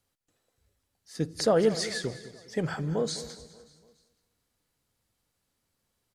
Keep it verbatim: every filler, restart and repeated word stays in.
Tetteɣ yal seksu, timḥemmeṣt.